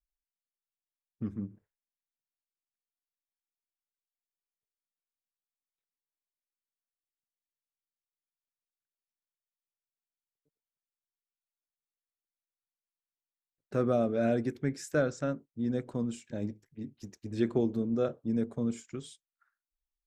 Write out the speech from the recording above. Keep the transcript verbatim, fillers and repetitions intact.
Hı hı. Tabii abi, eğer gitmek istersen yine konuş, yani git, git- gidecek olduğunda yine konuşuruz.